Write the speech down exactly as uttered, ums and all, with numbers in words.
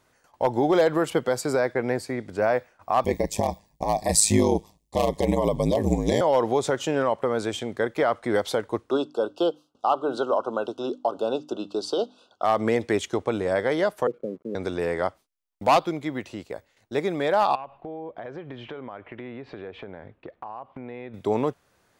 और Google AdWords पे पैसे ज़ाया करने से बजाय आप एक अच्छा एसईओ का करने वाला बंदा ढूंढ लें और वो सर्च इंजन ऑप्टिमाइजेशन करके आपकी वेबसाइट को ट्वीक करके आपके रिजल्ट ऑटोमेटिकली ऑर्गेनिक तरीके से मेन पेज के ऊपर ले आएगा या फर्स्ट रैंक के अंदर ले आएगा। बात उनकी भी ठीक है, लेकिन मेरा आपको एज ए डिजिटल मार्केटर ये सजेशन है कि आपने दोनों